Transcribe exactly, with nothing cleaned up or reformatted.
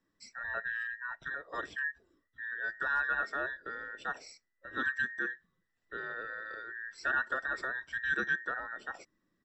يعني أرشد على شخص غير جدا، ساعدت مثلا كبيرة جدا على شخص.